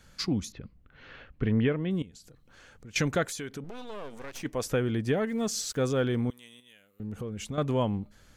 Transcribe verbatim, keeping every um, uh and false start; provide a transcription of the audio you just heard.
Шустин, премьер-министр. Причем как все это было? Врачи поставили диагноз, сказали ему: не-не-не, Михаил Ильич, надо вам